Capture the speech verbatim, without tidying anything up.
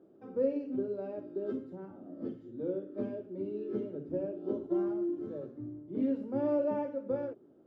Baby left the town. She looked at me in a terrible frown. She said, "You smell like a bird."